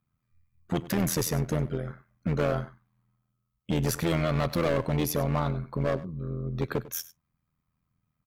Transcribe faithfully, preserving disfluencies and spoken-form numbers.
putând să se întâmple, da. Ei descriu natura, o condiție umană, cumva, decât